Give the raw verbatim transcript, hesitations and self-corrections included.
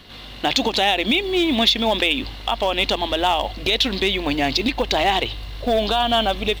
Na tuko tayari, mimi Mheshimiwa Mbeyu, hapa wanaita mama lao, Gertrude Mbeyu Mwenyanji, niko tayari kuungana na vile